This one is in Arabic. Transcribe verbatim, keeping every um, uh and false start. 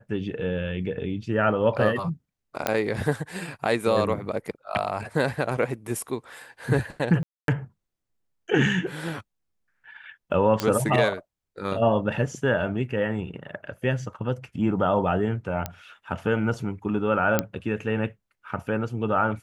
ج- آه، ج- جي على الواقع اه، يعني. ايوه. عايز اروح جامد. بقى كده. اروح الديسكو. هو بس جامد. بصراحة اه. اه بحس امريكا يعني فيها ثقافات كتير بقى، وبعدين انت حرفيا ناس من كل دول العالم، اكيد هتلاقي هناك حرفيا ناس من كل دول العالم